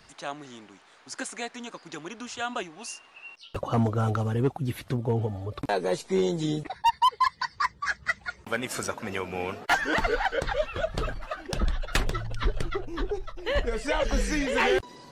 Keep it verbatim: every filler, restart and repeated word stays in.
icyamuhinduye uziko asigaye atinyuka kujya muri dushe yambaye ubusa kwa muganga barebe kugifite ubwonko mu mutwe agashwingi banifuza kumenya umuntu